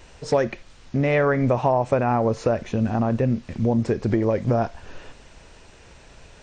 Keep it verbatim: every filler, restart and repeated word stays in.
It's like nearing the half an hour section, and I didn't want it to be like that.